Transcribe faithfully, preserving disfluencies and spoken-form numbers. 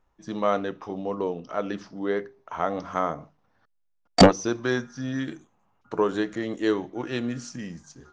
mane phomolong a lefuwe hanghang. Mosebetsi projekeng eo o emisitse.